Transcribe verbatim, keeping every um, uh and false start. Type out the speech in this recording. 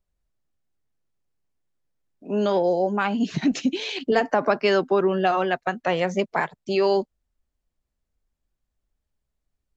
No, imagínate, la tapa quedó por un lado, la pantalla se partió.